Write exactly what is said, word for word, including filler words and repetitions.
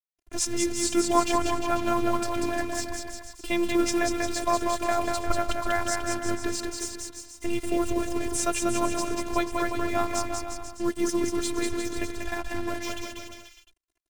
As the youth stood watching him, unknown what to do next, came to his head that his father's cow was put out to grass at a good distance, and he forthwith made such a noise that the quite bright young eyes were easily persuaded to take the path he wished.